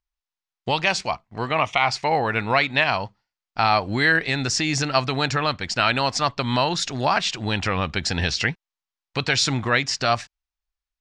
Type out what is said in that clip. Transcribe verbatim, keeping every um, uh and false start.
Well, guess what? We're going to fast forward, and right now, uh, we're in the season of the Winter Olympics. Now, I know it's not the most watched Winter Olympics in history, but there's some great stuff